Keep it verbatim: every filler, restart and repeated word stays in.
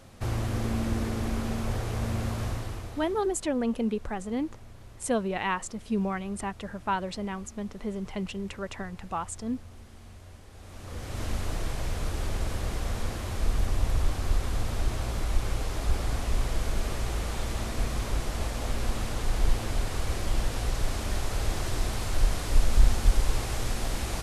"When will Mister Lincoln be president?" Sylvia asked a few mornings after her father's announcement of his intention to return to Boston.